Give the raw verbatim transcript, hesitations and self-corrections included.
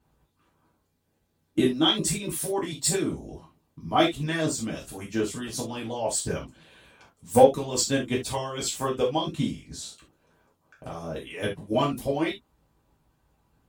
In nineteen forty-two, Mike Nesmith, we just recently lost him, vocalist and guitarist for the Monkees. Uh, at one point,